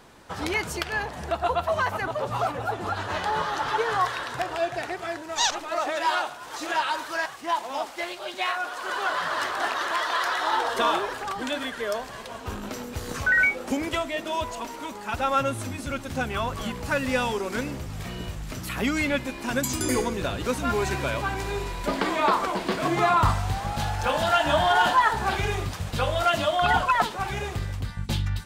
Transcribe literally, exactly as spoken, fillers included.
뒤에 지금 폭포 왔어요, 폭포. 해봐요, 일단 해봐요, 누나. 해봐요. 지민아, 지민아, 안 그래. 야, 목 때리고 있냐? 자, 문제 드릴게요. 공격에도 적극 가담하는 수비수를 뜻하며 이탈리아어로는 자유인을 뜻하는 축구 용어입니다. 이것은 무엇일까요? 영우야! 영우야! 영원한 영원한! 영원한 영원한!